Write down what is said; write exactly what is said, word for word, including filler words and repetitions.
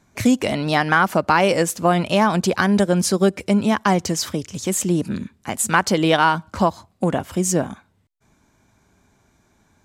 Krieg in Myanmar vorbei ist, wollen er und die anderen zurück in ihr altes friedliches Leben. Als Mathelehrer, Koch oder Friseur.